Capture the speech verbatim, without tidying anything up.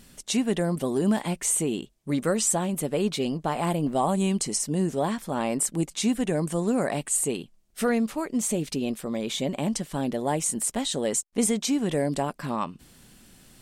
Juvederm Voluma X C. Reverse signs of aging by adding volume to smooth laugh lines with Juvederm Volure X C. For important safety information and to find a licensed specialist, visit Juvederm dot com.